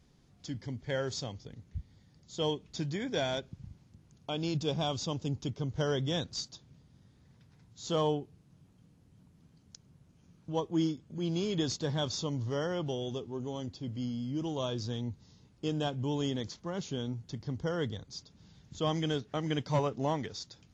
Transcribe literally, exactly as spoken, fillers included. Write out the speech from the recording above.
to compare something. So to do that, I need to have something to compare against. So what we, we need is to have some variable that we're going to be utilizing in that Boolean expression to compare against. So I'm going to I'm going to call it longest.